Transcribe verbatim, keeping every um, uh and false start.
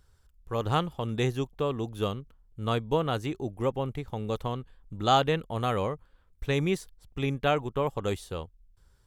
প্ৰধান সন্দেহযুক্ত লোকজন নব্য-নাজী উগ্ৰপন্থী সংগঠন ব্লাড এণ্ড অনাৰৰ ফ্লেমিছ স্প্লিণ্টাৰ গোটৰ সদস্য।